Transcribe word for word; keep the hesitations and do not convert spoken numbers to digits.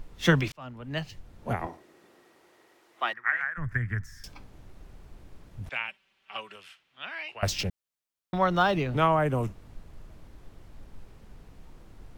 Sure be fun, wouldn't it? Well, I, I don't think it's that out of All right. question. More than I do. No, I don't.